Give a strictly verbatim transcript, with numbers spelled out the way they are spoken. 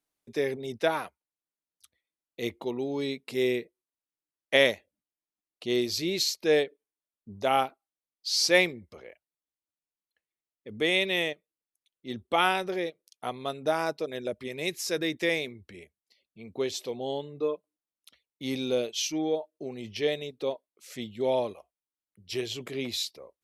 eternità, è colui che è, che esiste da sempre. Ebbene, il Padre ha mandato nella pienezza dei tempi in questo mondo il suo unigenito figliuolo, Gesù Cristo,